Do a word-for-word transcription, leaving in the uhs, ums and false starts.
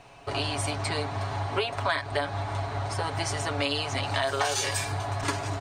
Easy to replant them. So this is amazing. I love it.